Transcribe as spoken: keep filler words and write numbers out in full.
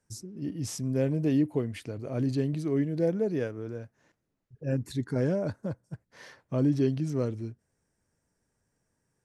isimlerini de iyi koymuşlardı. Ali Cengiz oyunu derler ya böyle entrikaya. Ali Cengiz vardı.